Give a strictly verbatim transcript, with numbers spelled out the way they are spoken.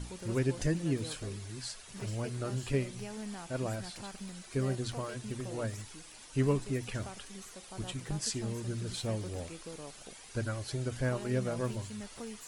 He waited ten years for these, and when none came, at last, feeling his mind giving way, he wrote the account, which he concealed in the cell wall, denouncing the family of Evrémonde,